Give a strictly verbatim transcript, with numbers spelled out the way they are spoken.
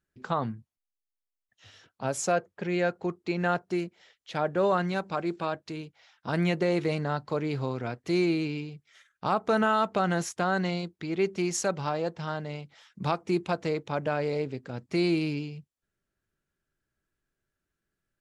come. Asat kriya kutinati chado anya paripati anya devena korihorati apana apanastane piriti sabhayathane bhakti pate padaye vikati.